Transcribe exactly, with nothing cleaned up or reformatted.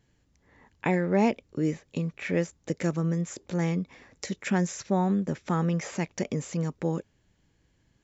I read with interest the government's plan to transform the farming sector in Singapore